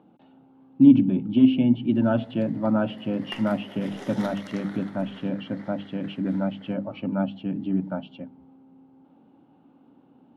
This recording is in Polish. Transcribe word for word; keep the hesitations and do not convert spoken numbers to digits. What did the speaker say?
Liczby dziesięć, jedenaście, dwanaście, trzynaście, czternaście, piętnaście, szesnaście, siedemnaście, osiemnaście, dziewiętnaście.